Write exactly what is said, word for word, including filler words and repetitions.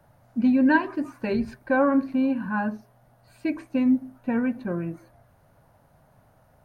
The United States currently has sixteen territories.